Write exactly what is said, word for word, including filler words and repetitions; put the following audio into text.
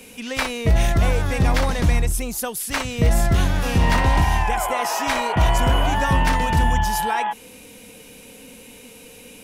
live. Everything I wanted, man, it seems so serious. Mm-hmm. That's that shit. So if you gon' do it, do it just like